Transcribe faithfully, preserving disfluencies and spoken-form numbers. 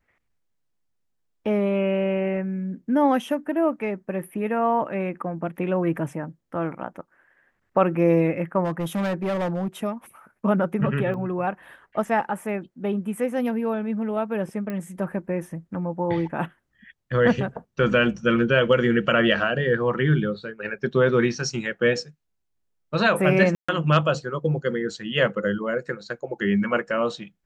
Em, no, yo creo que prefiero eh, compartir la ubicación todo el rato, porque es como que yo me pierdo mucho cuando tengo que ir a algún lugar. O sea, hace veintiséis años vivo en el mismo lugar, pero siempre necesito G P S, no me puedo ubicar. Oye, Total, totalmente de acuerdo. Y para viajar es horrible. O sea, imagínate tú de turista sin G P S. O sea, antes Sí, estaban los mapas y uno como que medio seguía, pero hay lugares que no están como que bien demarcados